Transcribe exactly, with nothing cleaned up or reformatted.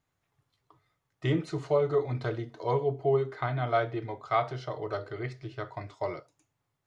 Demzufolge unterliegt Europol keinerlei demokratischer oder gerichtlicher Kontrolle.